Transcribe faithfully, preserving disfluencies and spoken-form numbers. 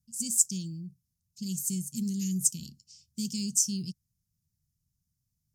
existing places in the landscape. They go to